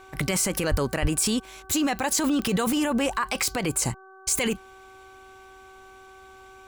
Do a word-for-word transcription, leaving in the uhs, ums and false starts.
k desetiletou tradicí přijme pracovníky do výroby a expedice. Jste-li